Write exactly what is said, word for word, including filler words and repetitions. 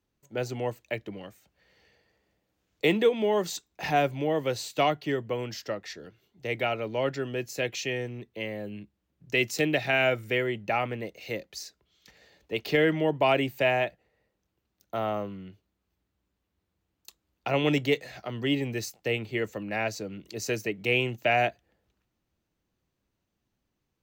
mesomorph, ectomorph. Endomorphs have more of a stockier bone structure. They got a larger midsection and they tend to have very dominant hips. They carry more body fat. Um, I don't want to get, I'm reading this thing here from NASA. It says that gain fat